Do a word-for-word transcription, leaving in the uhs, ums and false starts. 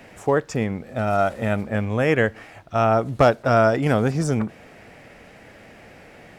fourteen uh, and, and later. Uh, but, uh, you know, he's an